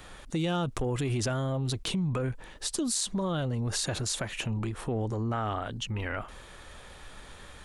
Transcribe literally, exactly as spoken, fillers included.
The yard porter, his arms akimbo, stood smiling with satisfaction before the large mirror.